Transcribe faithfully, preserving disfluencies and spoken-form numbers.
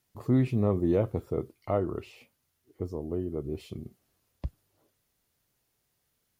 The inclusion of the epithet "Irish" is a late addition.